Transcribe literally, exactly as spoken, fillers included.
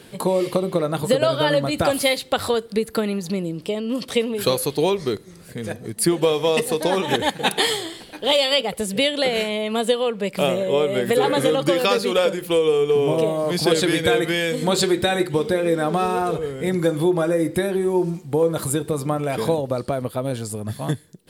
קודם כל, אנחנו... זה לא רע לביטקוין שיש פחות ביטקוינים זמינים, כן? נתחיל מזה. אפשר לעשות רולבק. הציעו בעבר לעשות רולבק. רגע, רגע, תסביר מה זה רולבק, ולמה זה לא קורה בביטקוין. בדיחה שאולי עדיף לא, לא, מי שהבין, הבין. כמו שביטאליק בוטרין אמר, אם גנבו מלא איתריום, בואו נחזיר את הזמן לאחור ב-אלפיים וחמש עשרה, נכון?